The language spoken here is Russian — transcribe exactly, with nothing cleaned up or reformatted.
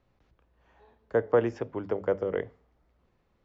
как палиться пультом который